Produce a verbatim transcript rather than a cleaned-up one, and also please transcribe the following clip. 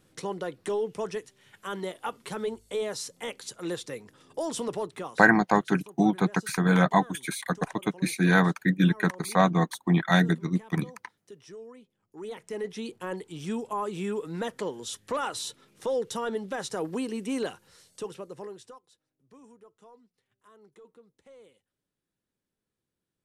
Klondike Gold Project and their upcoming A S X listing. Also on the podcast. Parimad autorid kuulutatakse välja augustis, aga fotod ise jäävad kõigile kättesaadavaks kuni aegade lõpuni. React Energy and U R U Metals, plus full-time investor Wheelie Dealer talks about the following stocks: Boohoo dot com and Go Compare.